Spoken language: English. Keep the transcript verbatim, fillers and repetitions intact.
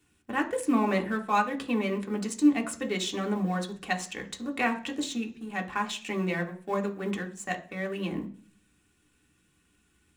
But at this moment her father came in from a distant expedition on the moors with Kester to look after the sheep he had pasturing there before the winter set fairly in.